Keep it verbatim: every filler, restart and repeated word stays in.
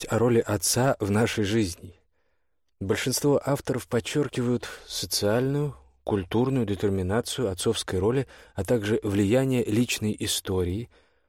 о роли отца в нашей жизни. Большинство авторов подчеркивают социальную, культурную детерминацию отцовской роли, а также влияние личной истории,